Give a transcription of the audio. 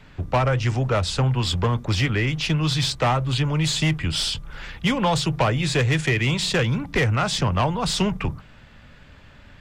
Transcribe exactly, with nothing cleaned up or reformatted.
para a divulgação dos bancos de leite nos estados e municípios. E o nosso país é referência internacional no assunto.